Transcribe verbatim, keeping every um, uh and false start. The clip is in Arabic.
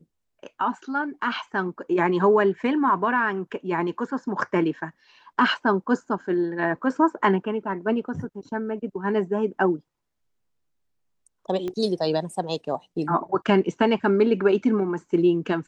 اصلا احسن ق- يعني هو الفيلم عباره عن ك- يعني قصص مختلفه. احسن قصه في القصص انا كانت عجباني قصه هشام ماجد وهنا الزاهد قوي. طب احكي لي، طيب انا سامعاكي واحكي لي. اه وكان استني اكمل لك بقيه الممثلين. كان